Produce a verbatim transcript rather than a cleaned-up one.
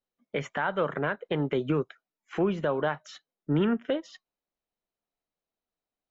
Està adornat en vellut, fulls daurats, nimfes...